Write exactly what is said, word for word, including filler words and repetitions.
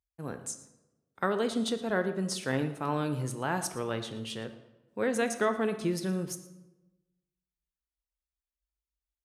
Silence. Our relationship had already been strained following his last relationship, where his ex girlfriend accused him of